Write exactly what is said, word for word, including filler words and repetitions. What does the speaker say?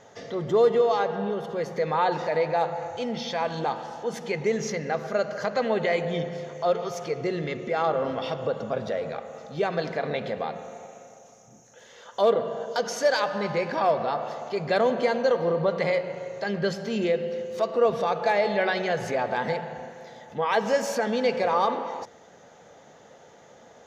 तो जो जो आदमी उसको इस्तेमाल करेगा इंशाअल्लाह उसके दिल से नफ़रत ख़त्म हो जाएगी और उसके दिल में प्यार और मोहब्बत बढ़ जाएगा यह अमल करने के बाद। और अक्सर आपने देखा होगा कि घरों के अंदर गुर्बत है, तंगदस्ती है, फ़क्र व फाका है, लड़ाइयाँ ज़्यादा हैं। मुअज़्ज़ज़ सामीन किराम,